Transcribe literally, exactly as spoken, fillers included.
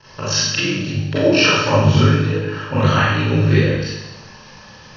als geht die Botschaft von Sünde und Reinigung wirkt.